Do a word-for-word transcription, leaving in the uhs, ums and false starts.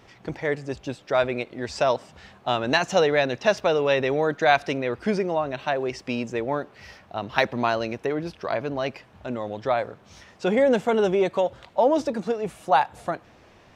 compared to just driving it yourself. Um, and that's how they ran their tests, by the way. They weren't drafting, they were cruising along at highway speeds, they weren't um, hypermiling it, they were just driving like a normal driver. So here in the front of the vehicle, almost a completely flat front